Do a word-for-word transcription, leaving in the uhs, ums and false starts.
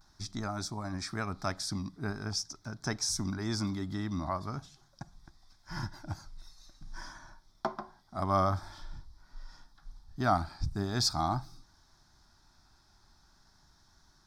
ich dir also eine schwere Text zum, äh, Text zum Lesen gegeben habe. Aber ja, der Esra